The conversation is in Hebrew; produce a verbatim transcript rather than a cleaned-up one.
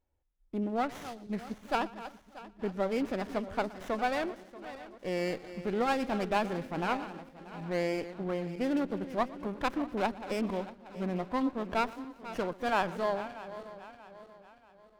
עם ראש מפוצץ בדברים שאני עכשיו צריכה לחשוב עליהם, ולא היה לי את המידע הזה לפניו, והוא העביר לי אותו בצורה כל כך נטולת אגו, וממקום כל כך שרוצה לעזור,